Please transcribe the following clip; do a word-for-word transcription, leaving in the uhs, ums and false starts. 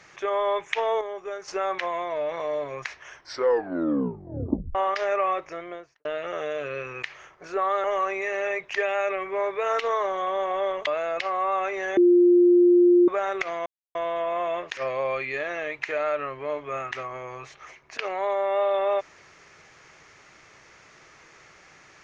تو فوق سماست ظاهرات مثل زای کرب و بلا ظاهرای بلا زای کرب و بلاست تو